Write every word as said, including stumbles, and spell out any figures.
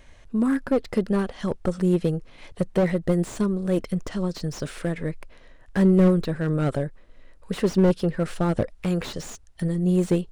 Margaret could not help believing that there had been some late intelligence of Frederick, unknown to her mother, which was making her father anxious and uneasy.